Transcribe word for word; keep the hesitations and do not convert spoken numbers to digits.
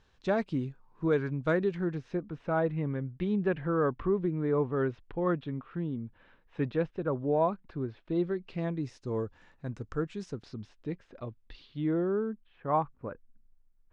Jackie, who had invited her to sit beside him and beamed at her approvingly over his porridge and cream, suggested a walk to his favorite candy store and the purchase of some sticks of pure chocolate.